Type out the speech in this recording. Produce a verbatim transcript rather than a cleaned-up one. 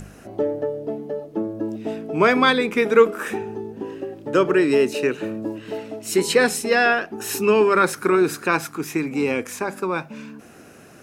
Мой маленький друг, добрый вечер. Сейчас я снова раскрою сказку Сергея Аксакова